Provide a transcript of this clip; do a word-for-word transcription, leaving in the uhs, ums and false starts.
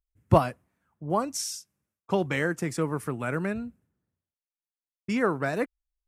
But once Colbert takes over for Letterman, theoretically,